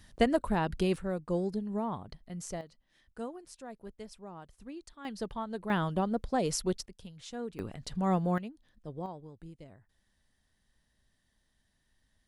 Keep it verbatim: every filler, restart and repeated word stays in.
Then the crab gave her a golden rod, and said, "Go and strike with this rod three times upon the ground on the place which the king showed you, and tomorrow morning the wall will be there."